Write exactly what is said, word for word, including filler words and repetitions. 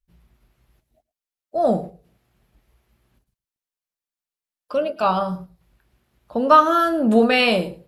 어, 그러니까 건강한 몸에